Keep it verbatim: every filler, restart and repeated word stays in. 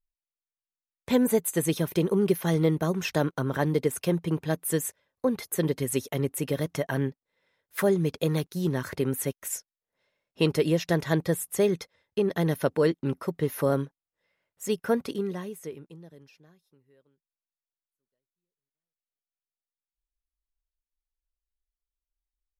Pam setzte sich auf den umgefallenen Baumstamm am Rande des Campingplatzes und zündete sich eine Zigarette an, voll mit Energie nach dem Sex. Hinter ihr stand Hunters Zelt in einer verbeulten Kuppelform. Sie konnte ihn leise im Inneren schnarchen hören.